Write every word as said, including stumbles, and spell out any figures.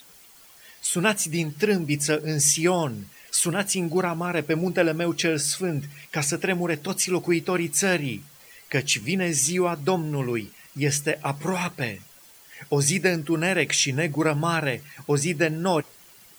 Sunați din trâmbiță în Sion, sunați în gura mare pe muntele meu cel sfânt, ca să tremure toți locuitorii țării, căci vine ziua Domnului, este aproape. O zi de întuneric și negură mare, o zi de nori